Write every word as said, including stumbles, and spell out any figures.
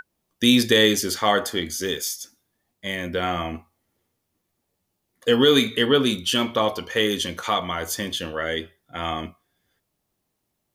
these days is hard to exist. And um, it really, it really jumped off the page and caught my attention, right? Um,